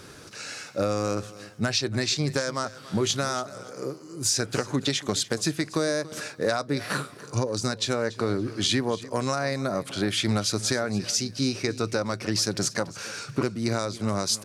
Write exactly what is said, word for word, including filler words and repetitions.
Naše dnešní téma možná se trochu těžko specifikuje. Já bych ho označil jako život online a především na sociálních sítích. Je to téma, který se dneska probíhá z mnoha